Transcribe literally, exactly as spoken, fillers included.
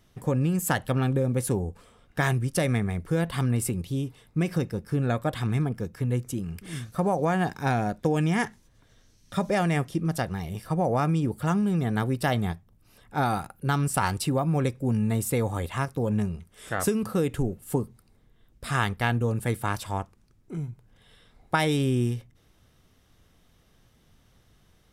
คนนิ่งสัตว์กำลังเดินไปสู่การวิจัยใหม่ๆเพื่อทำในสิ่งที่ไม่เคยเกิดขึ้นแล้วก็ทำให้มันเกิดขึ้นได้จริงเขาบอกว่าเอ่อตัวเนี้ยเขาไปเอาแนวคิดมาจากไหนเขาบอกว่ามีอยู่ครั้งนึงเนี่ยนักวิจัยเนี่ยเอ่อนำสารชีวโมเลกุลในเซลล์หอยทากตัวหนึ่งซึ่งเคยถูกฝึกผ่านการโดนไฟฟ้าช็อตไป